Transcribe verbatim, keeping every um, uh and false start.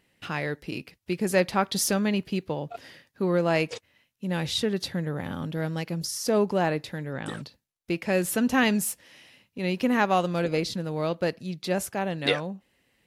higher peak, because I've talked to so many people who were like, you know, I should have turned around, or I'm like, I'm so glad I turned around. Yeah. Because sometimes, you know, you can have all the motivation in the world, but you just got to know yeah.